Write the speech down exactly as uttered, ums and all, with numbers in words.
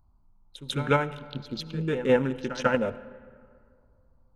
Zugleich gibt es viele ärmliche Chinatowns.